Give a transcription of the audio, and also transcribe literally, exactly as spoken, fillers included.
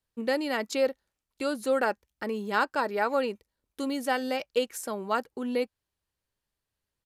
लिंक्डइनाचेर त्यो जोडात आनी ह्या कार्यावळींत तुमी जाल्ले एक संवाद उल्लेख